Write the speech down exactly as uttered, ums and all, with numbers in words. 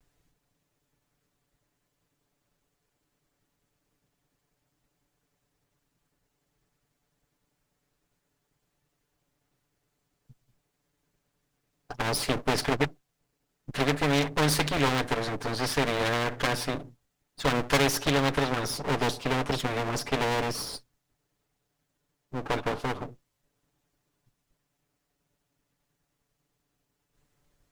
Ah, sí, pues creo que, creo que tiene once kilómetros, entonces sería casi, son tres kilómetros más o dos kilómetros y medio más que Everest en cuerpo flojo.